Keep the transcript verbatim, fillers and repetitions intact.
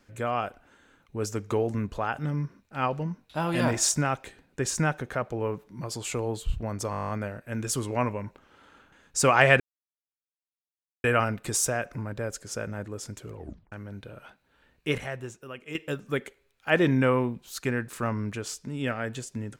got was the Golden Platinum album. Oh yeah. And they snuck they snuck a couple of Muscle Shoals ones on there, and this was one of them. So I had it on cassette, my dad's cassette, and I'd listen to it all the time. And uh, it had this like it like I didn't know Skynyrd from just you know I just knew the